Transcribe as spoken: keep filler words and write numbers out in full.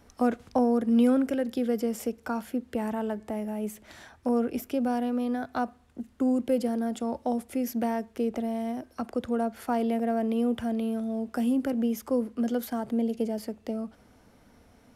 और और neon colour की वजह से काफ़ी प्यारा लगता है गाइस। और इसके बारे में ना आप टूर पे जाना चाहो, ऑफिस बैग की तरह है, आपको थोड़ा फाइलें अगर नहीं उठानी हो, कहीं पर भी इसको मतलब साथ में लेके जा सकते हो।